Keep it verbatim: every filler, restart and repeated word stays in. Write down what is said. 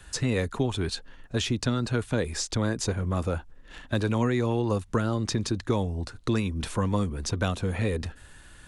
hair caught it as she turned her face to answer her mother, and an aureole of brown-tinted gold gleamed for a moment about her head.